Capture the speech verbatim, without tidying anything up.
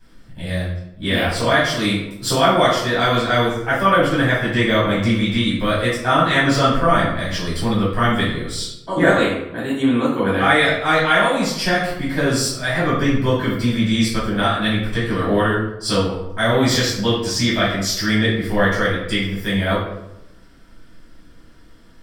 And yeah, so actually, so I watched it. I was, I was, I thought I was going to have to dig out my D V D, but it's on Amazon Prime. Actually, it's one of the Prime videos. Oh, yeah. Really? I didn't even look over there. I, I, I always check because I have a big book of D V Ds, but they're not in any particular order. So I always just look to see if I can stream it before I try to dig the thing out.